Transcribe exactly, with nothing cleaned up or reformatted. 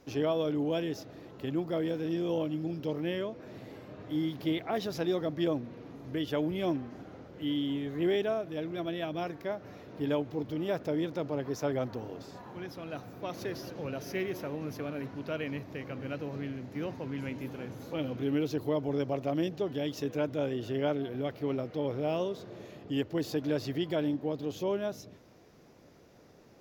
Llegado a lugares que nunca había tenido ningún torneo y que haya salido campeón Bella Unión y Rivera, de alguna manera marca que la oportunidad está abierta para que salgan todos. ¿Cuáles son las fases o las series a dónde se van a disputar en este campeonato dos mil veintidós dos mil veintitrés? Bueno, primero se juega por departamento, que ahí se trata de llegar el básquetbol a todos lados, y después se clasifican en cuatro zonas.